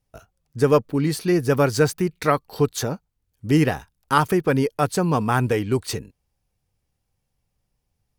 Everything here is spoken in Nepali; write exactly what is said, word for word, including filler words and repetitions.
जब पुलिसले जबरजस्ती ट्रक खोज्छ, वीरा आफै पनि अचम्म मान्दै लुक्छिन्।